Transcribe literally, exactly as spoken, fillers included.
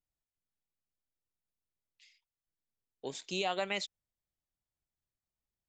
उसकी अगर मैं